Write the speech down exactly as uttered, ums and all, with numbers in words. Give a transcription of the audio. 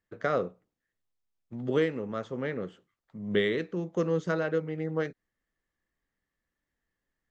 mercado. Bueno, más o menos. Ve tú con un salario mínimo en